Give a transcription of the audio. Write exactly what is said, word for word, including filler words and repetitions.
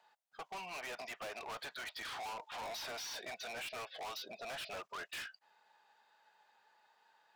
Verbunden werden die beiden Orte durch die Four Frances International Falls International Bridge.